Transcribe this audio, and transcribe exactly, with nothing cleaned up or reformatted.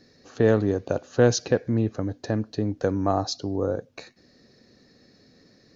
failure that first kept me from attempting the masterwork.